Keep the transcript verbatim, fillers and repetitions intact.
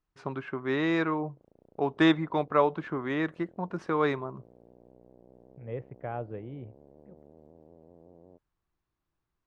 do chuveiro? Ou teve que comprar outro chuveiro? O que que aconteceu aí, mano? Nesse caso aí,